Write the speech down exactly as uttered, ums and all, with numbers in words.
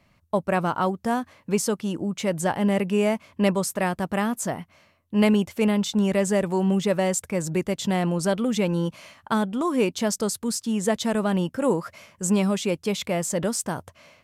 Oprava auta, vysoký účet za energie nebo ztráta práce. Nemít finanční rezervu může vést ke zbytečnému zadlužení a dluhy často spustí začarovaný kruh, z něhož je těžké se dostat.